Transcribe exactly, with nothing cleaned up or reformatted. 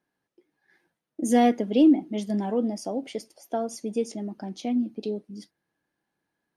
За это время международное сообщество стало свидетелем окончания периода диспутов.